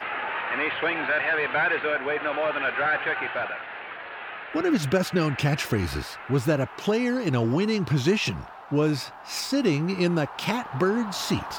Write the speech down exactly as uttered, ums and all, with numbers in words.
And he swings that heavy bat as though it weighed no more than a dry turkey feather. One of his best-known catchphrases was that a player in a winning position was sitting in the catbird seat.